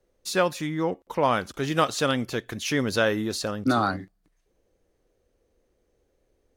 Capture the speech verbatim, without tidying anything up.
sell to your clients? Because you're not selling to consumers, are you? You're selling to... No.